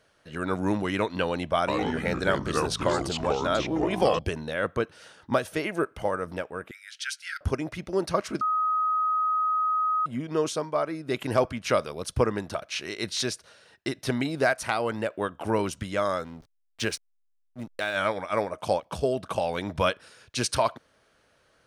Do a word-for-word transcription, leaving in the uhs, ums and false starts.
You're in a room where you don't know anybody and you're handing out business cards and whatnot. We've all been there. But my favorite part of networking is just yeah, putting people in touch with you. Know somebody, they can help each other. Let's put them in touch. It's just, it to me, that's how a network grows beyond just, I don't, I don't want to call it cold calling, but just talk